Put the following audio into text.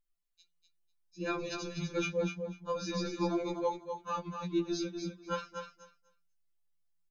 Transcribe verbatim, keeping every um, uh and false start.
Sie haben nicht zu viel versprochen, aber Sie sind vorangekommen, haben Ergebnisse gebracht.